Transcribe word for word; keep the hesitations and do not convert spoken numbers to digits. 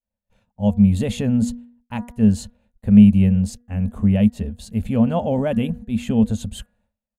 of musicians, actors, comedians, and creatives. If you're not already, be sure to subscribe.